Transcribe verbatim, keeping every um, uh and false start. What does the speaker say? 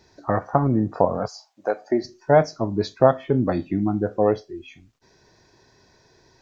are found in forests that face threats of destruction by human deforestation.